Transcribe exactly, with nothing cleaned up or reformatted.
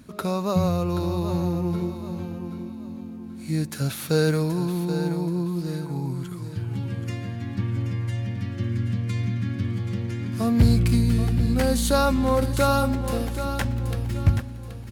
cavallo io t'afferro de guro. Amici, ne sa mortanta